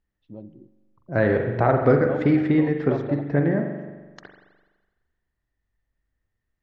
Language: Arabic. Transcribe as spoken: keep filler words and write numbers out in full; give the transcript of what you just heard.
شبه- ايوه، انت عارف بقى لو في في لو نيد فور سبيد تانية.